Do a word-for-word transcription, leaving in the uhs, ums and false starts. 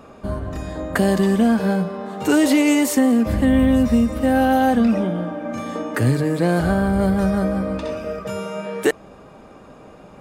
कर रहा तुझी से फिर भी प्यार हूँ कर रहा।